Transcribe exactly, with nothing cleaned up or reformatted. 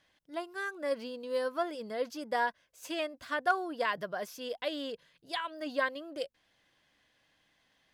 ꯂꯩꯉꯥꯛꯅ ꯔꯤꯅ꯭ꯌꯨꯋꯦꯕꯜ ꯏꯅꯔꯖꯤꯗ ꯁꯦꯟ ꯊꯥꯗꯧ ꯌꯥꯗꯕ ꯑꯁꯤ ꯑꯩ ꯌꯥꯝꯅ ꯌꯥꯅꯤꯡꯗꯦ꯫